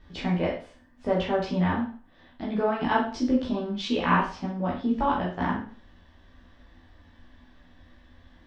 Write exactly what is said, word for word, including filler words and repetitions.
"Trinkets," said Troutina, and going up to the king she asked him what he thought of them.